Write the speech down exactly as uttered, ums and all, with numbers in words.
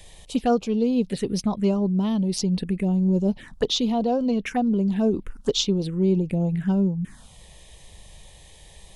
She felt relieved that it was not the old man who seemed to be going with her, but she had only a trembling hope that she was really going home.